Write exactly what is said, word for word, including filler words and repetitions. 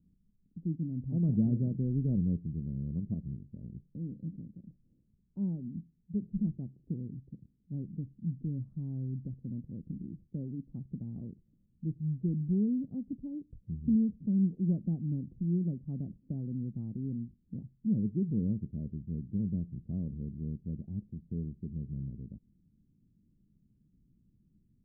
We can unpack all my guys later. Out there, we got emotions of our own. I'm talking to the fellas. Oh, okay, good. Um, but she talks about the story too, right? The, the how detrimental it can be. So we talked about this good boy archetype. Mm-hmm. Can you explain what that meant to you, like how that fell in your body? And yeah, yeah, the good boy archetype is like going back from childhood, where it's like acts of service would make my mother die.